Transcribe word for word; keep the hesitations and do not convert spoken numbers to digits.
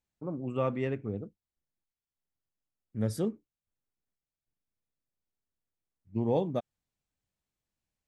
Tamam mı? Uzağa bir yere koyalım. Nasıl? Dur oğlum.